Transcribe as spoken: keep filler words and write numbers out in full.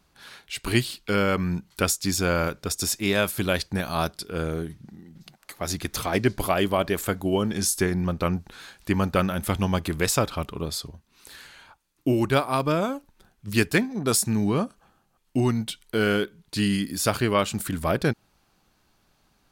Sprich, ähm, dass dieser, dass das eher vielleicht eine Art äh, quasi Getreidebrei war, der vergoren ist, den man dann, den man dann einfach nochmal gewässert hat oder so. Oder aber wir denken das nur und äh, die Sache war schon viel weiter.